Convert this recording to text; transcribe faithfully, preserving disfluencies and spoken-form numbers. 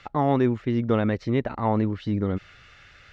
un rendez-vous physique dans la matinée, t'as un rendez-vous physique dans la